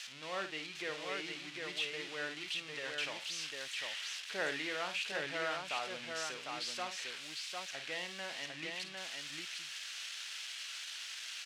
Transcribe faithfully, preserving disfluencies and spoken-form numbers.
nor the eager way with which they were licking their chops. Curly rushed her antagonist, who stuck again and leaped